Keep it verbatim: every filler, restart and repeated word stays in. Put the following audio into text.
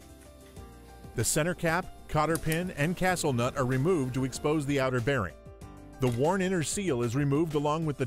The center cap, cotter pin, and castle nut are removed to expose the outer bearing. The worn inner seal is removed along with the